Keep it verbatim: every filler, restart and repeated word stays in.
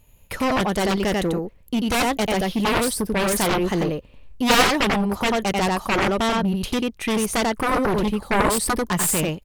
খ অট্টালিকাটো ইটাত এটা শিলৰ স্তূপৰ চাৰিওফালে ইয়াৰ সন্মুখত এটা খলপা বীথিত ত্ৰিশটাতকৈও অধিক সৰু স্তূপ আছে।